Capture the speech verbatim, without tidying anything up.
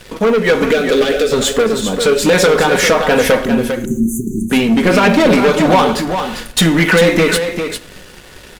The point of view of the gun, the light doesn't spread as much. So it's less of a kind of shotgun effect in the beam. Because ideally what you want to recreate the experience